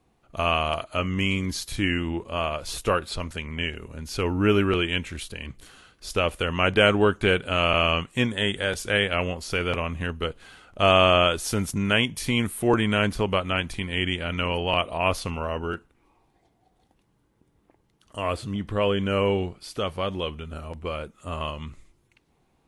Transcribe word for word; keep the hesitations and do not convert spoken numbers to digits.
uh, a means to uh, start something new. And so really, really interesting stuff there. My dad worked at um, N A S A. I won't say that on here, but uh, since nineteen forty-nine till about nineteen eighty, I know a lot. Awesome, Robert. Awesome. You probably know stuff I'd love to know, but um,